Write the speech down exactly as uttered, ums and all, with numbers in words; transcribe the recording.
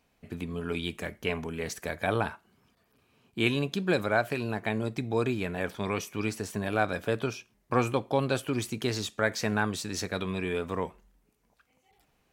επιδημιολογικά και εμβολιαστικά καλά. Η ελληνική πλευρά θέλει να κάνει ό,τι μπορεί για να έρθουν Ρώσοι τουρίστες στην Ελλάδα εφέτος, προσδοκώντας τουριστικές εισπράξεις ενάμιση δισεκατομμύριο ευρώ.